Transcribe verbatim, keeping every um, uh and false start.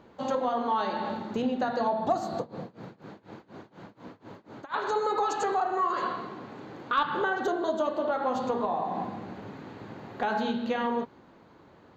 কষ্টকর নয়, তিনি তাতে অভ্যস্ত, তার জন্য কষ্টকর নয়, আপনার জন্য যতটা কষ্টকর। কাজী কিয়ামত